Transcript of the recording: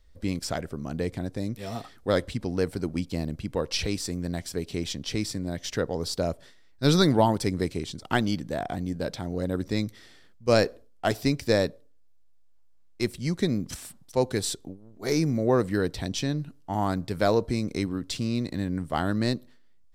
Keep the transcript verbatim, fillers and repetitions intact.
being excited for Monday kind of thing. Yeah. Where like people live for the weekend and people are chasing the next vacation, chasing the next trip, all this stuff. And there's nothing wrong with taking vacations. I needed that. I needed that time away and everything. But I think that if you can f- focus way more of your attention on developing a routine in an environment